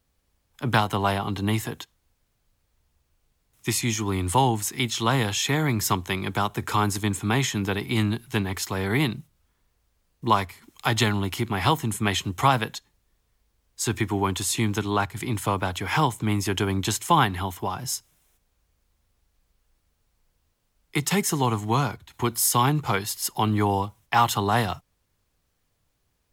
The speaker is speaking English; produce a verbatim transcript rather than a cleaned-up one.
about the layer underneath it. This usually involves each layer sharing something about the kinds of information that are in the next layer in. Like, I generally keep my health information private, so people won't assume that a lack of info about your health means you're doing just fine health-wise. It takes a lot of work to put signposts on your outer layer.